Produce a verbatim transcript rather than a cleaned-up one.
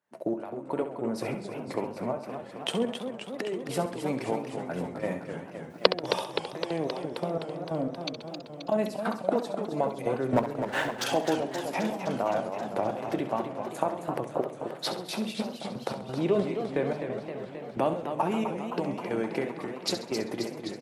고 라고 끓여보면서 행복한 결혼 생활 절대 이상적인 결혼 아닌데 아니 자꾸 자꾸 막 애를 막 쳐보고 생각한 나 나들이 막 사람 받고 심심하지 않다 이런 일 때문에 나는 아예 어떤 계획에 갑자기 애들이